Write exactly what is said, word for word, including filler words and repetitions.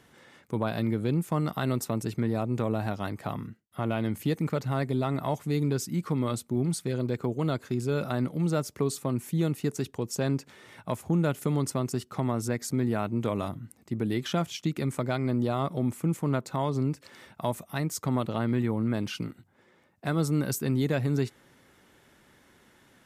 wobei ein Gewinn von einundzwanzig Milliarden Dollar hereinkam. Allein im vierten Quartal gelang auch wegen des E-Commerce-Booms während der Corona-Krise ein Umsatzplus von vierundvierzig Prozent auf hundertfünfundzwanzig Komma sechs Milliarden Dollar. Die Belegschaft stieg im vergangenen Jahr um fünfhunderttausend auf eins Komma drei Millionen Menschen. Amazon ist in jeder Hinsicht